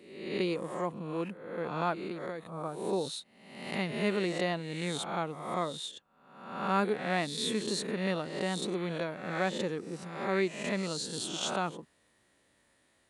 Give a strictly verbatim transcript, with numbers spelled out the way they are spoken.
from wood, or it might be broken by force, came heavily down in the nearest part of the forest. Margaret ran, swift as Camilla, down to the window and rapped at it with a hurried tremulousness which startled